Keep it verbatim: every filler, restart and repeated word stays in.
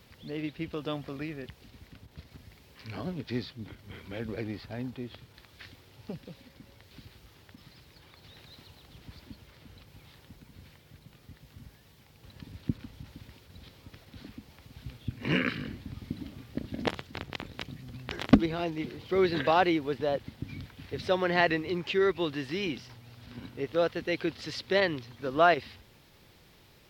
Maybe people don't believe it. No, it is made by the scientists. Behind the frozen body was that if someone had an incurable disease, they thought that they could suspend the life